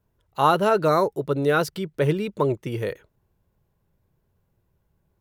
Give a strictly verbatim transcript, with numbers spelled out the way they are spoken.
आधा गाँव उपन्यास की पहली पंक्ति है.